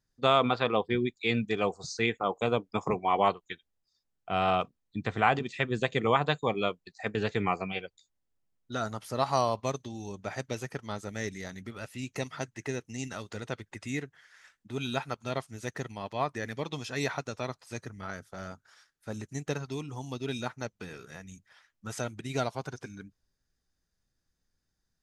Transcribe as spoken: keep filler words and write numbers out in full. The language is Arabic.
ده مثلا لو في ويك اند، لو في الصيف او كده بنخرج مع بعض وكده. آه انت في العادي بتحب تذاكر لوحدك ولا بتحب تذاكر مع زمايلك؟ لا انا بصراحة برضو بحب اذاكر مع زمايلي، يعني بيبقى في كام حد كده، اتنين او تلاتة بالكتير، دول اللي احنا بنعرف نذاكر مع بعض. يعني برضو مش اي حد هتعرف تذاكر معاه، ف فالاتنين تلاتة دول هم دول اللي احنا ب... يعني مثلا بنيجي على فترة